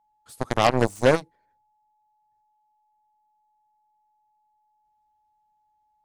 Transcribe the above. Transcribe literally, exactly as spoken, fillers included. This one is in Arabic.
قصتها كانت عاملة ازاي؟